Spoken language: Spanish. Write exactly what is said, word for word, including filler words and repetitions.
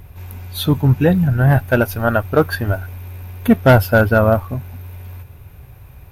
Su cumpleaños no es hasta la semana próxima. ¿Qué pasa allá abajo?